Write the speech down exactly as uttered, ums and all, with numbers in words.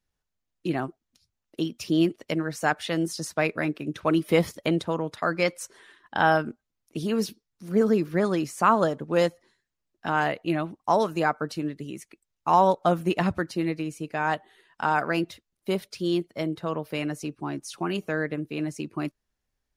you know, eighteenth in receptions, despite ranking twenty-fifth in total targets. Um, he was really, really solid with, uh, you know, all of the opportunities, all of the opportunities he got, uh, ranked fifteenth in total fantasy points, twenty-third in fantasy points